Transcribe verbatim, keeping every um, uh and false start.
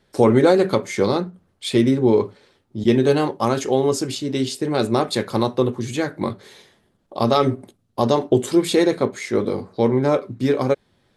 Formula ile kapışıyor lan. Şey değil bu. Yeni dönem araç olması bir şey değiştirmez. Ne yapacak? Kanatlanıp uçacak mı? Adam adam oturup şeyle kapışıyordu. Formula bir